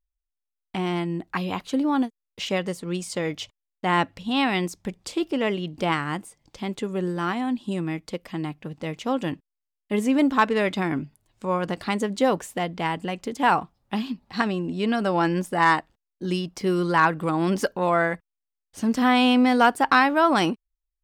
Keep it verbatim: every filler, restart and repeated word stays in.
And I actually want to share this research that parents, particularly dads, tend to rely on humor to connect with their children. There's even a popular term for the kinds of jokes that dads like to tell, right? I mean, you know the ones that lead to loud groans or sometimes lots of eye rolling.